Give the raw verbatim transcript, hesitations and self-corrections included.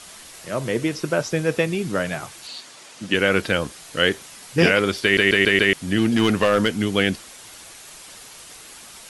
you know, maybe it's the best thing that they need right now. Get out of town, right? Get out of the state, state, state, state. New, new environment, new land.